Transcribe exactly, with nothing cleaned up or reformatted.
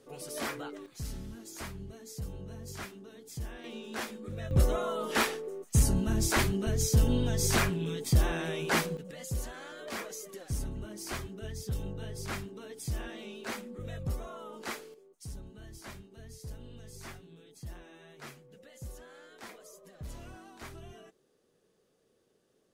公司上班。Summer, summer, summer, summertime. Remember though, summer, summer, summer, summertime. The best time was the summer, summer, summer, summertime. Remember though, summer, summer, summer, summertime. The best time was the